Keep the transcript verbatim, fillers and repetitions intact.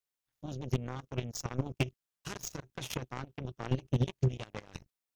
उसमें जिन्नात और इंसानों के हर सरकश शैतान के मुतालिक लिख दिया गया है।